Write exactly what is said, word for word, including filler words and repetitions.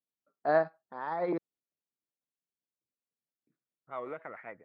أ عاي هاقول لك على حاجة،